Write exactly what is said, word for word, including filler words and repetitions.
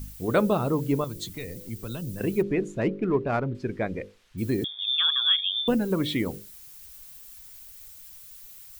உடம்ப ஆரோக்கியமா வச்சுக்க இப்பெல்லாம் நிறைய பேர் சைக்கிள் ஓட்ட ஆரம்பிச்சிருக்காங்க. இது ரொம்ப நல்ல விஷயம்.